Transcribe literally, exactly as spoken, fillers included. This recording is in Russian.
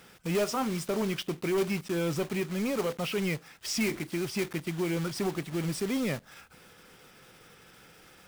Я сам не сторонник, чтобы приводить запретные меры в отношении всех, всех категорий, всего категории населения.